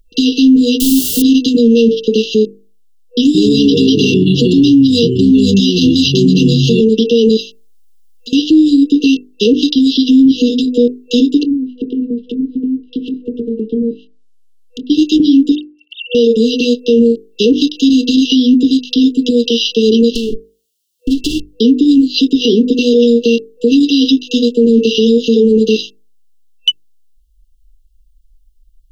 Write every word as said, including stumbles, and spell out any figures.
定点に影響する人のメンツです。有名な意味で、側面に影響を与えたりしたのでなさが伸びています。対象アウトで、電石は非常に鋭く、点滴の仕掛けをしてもそれを突き刺すことができます。時々に言うと、で覚えておっても、電石から新しいイントが付き合うことは決してありません。また、イントは抹消しイントで応用で、これは芸術家が好んで使用するものです。